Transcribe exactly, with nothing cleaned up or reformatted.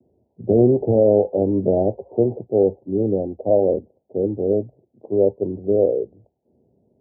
Ben Carroll M. Black, principal of Newnham College, Cambridge, grew up in the village.